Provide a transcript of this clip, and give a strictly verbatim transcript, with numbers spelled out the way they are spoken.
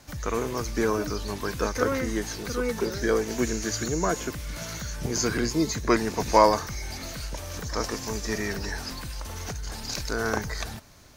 Второй у нас белый должно быть, да, второй, так и есть. У нас вот белый. Не будем здесь вынимать, чтобы не загрязнить и пыль не попала. Вот так как мы в деревне. Так.